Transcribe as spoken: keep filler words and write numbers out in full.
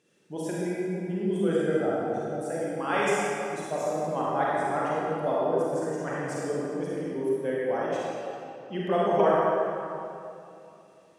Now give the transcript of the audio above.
você tem o mínimo dos dois de verdade. Você consegue mais espaçamento no ataque, smart ao computador, especialmente uma arremessadora muito mais perigosa que o Derek White, e o próprio Horford.